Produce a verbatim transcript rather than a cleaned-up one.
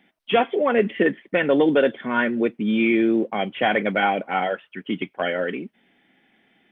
Just wanted to spend a little bit of time with you um, chatting about our strategic priorities.